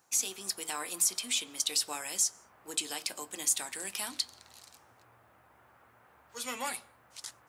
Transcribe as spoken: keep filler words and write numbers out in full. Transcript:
Savings with our institution, Mister Suarez. Would you like to open a starter account? Where's my money?